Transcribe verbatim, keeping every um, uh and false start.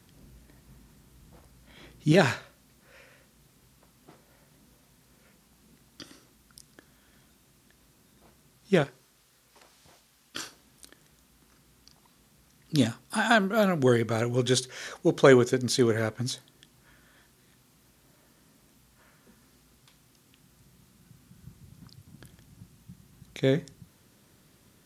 Ja. Yeah. Yeah, I, I'm, I don't worry about it. We'll just, we'll play with it and see what happens. Okay.